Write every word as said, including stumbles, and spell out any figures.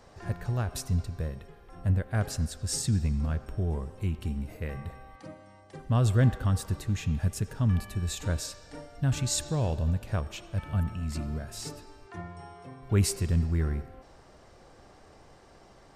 had collapsed into bed, and their absence was soothing my poor, aching head. Ma's rent constitution had succumbed to the stress. Now she sprawled on the couch at uneasy rest. Wasted and weary,